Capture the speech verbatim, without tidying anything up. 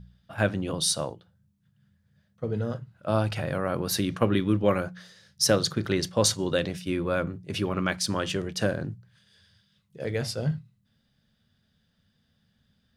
having yours sold? Probably not. Oh, okay, all right. Well, so you probably would want to sell as quickly as possible then if you um, if you want to maximize your return. Yeah, I guess so.